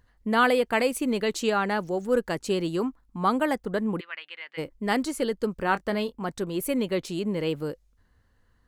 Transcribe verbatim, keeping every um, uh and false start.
நாளைய கடைசி நிகழ்ச்சியான ஒவ்வொரு கச்சேரியும் மங்களத்துடன் முடிவடைகிறது, நன்றி செலுத்தும் பிரார்த்தனை மற்றும் இசை நிகழ்ச்சியின் நிறைவு.